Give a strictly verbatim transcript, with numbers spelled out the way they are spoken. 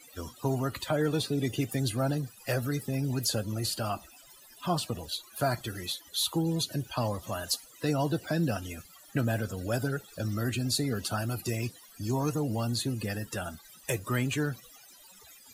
who'll work tirelessly to keep things running, everything would suddenly stop. Hospitals, factories, schools, and power plants, they all depend on you. No matter the weather, emergency, or time of day, you're the ones who get it done. At Grainger,